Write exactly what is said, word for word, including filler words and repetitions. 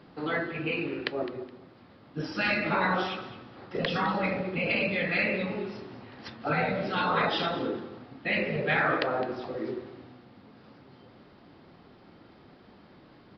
the learned behavior for you. The same harsh, controlling behavior they use, uh, it's not like children. They can verify this for you.